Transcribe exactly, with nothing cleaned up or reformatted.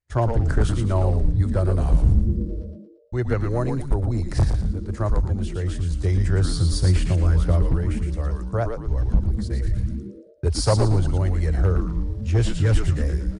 Trump and Christie know you've done enough. We've been warning for weeks that the Trump administration's dangerous, sensationalized operations are a threat to our public safety, that someone was going to get hurt just yesterday